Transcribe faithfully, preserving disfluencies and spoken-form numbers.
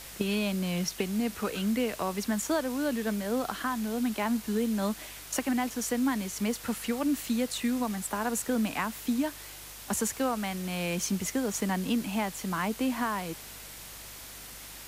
Det er en øh, spændende pointe, og hvis man sidder derude og lytter med og har noget, man gerne vil byde ind med, så kan man altid sende mig en sms på fjorten fireogtyve, hvor man starter besked med R fire, og så skriver man øh, sin besked og sender den ind her til mig. Det har et